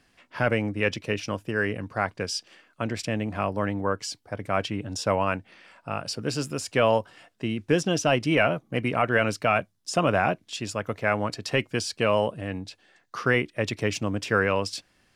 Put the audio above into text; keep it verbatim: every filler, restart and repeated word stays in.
having the educational theory and practice, understanding how learning works, pedagogy, and so on. Uh, so this is the skill. The business idea, maybe Adriana's got some of that. She's like, okay, I want to take this skill and create educational materials.